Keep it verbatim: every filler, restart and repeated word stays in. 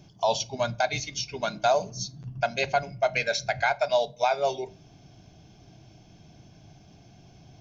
Els comentaris instrumentals també fan un paper destacat en el pla de l'orquestra.